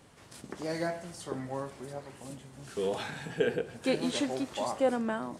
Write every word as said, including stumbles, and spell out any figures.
Yeah, I got this from work. We have a bunch of them. Cool. get, you should get, just get them out.